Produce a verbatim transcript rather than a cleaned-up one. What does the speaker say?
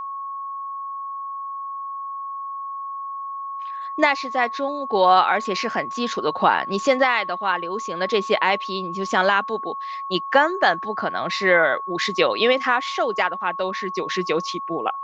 那是在中国，而且是很基础的款。你现在的话，流行的这些 I P， 你就像拉布布，你根本不可能是五十九，因为它售价的话都是九十九起步了。